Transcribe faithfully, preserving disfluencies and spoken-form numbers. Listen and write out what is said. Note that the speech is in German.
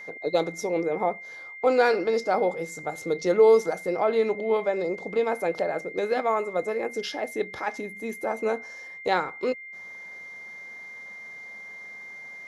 da bezogen in seinem Haus. Und dann bin ich da hoch. Ich so, was ist mit dir los? Lass den Olli in Ruhe. Wenn du ein Problem hast, dann klär das mit mir selber und so was. So die ganze Scheiße hier, Partys, dies, das, ne? Ja, und